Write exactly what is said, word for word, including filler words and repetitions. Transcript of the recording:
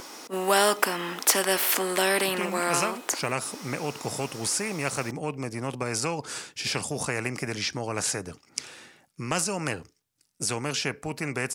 Welcome to the flirting world. שלח מאות כוחות רוסים יחד עם עוד מדינות באזור ששלחו חיילים כדי לשמור על הסדר. מה זה אומר? זה אומר שפוטין בעצם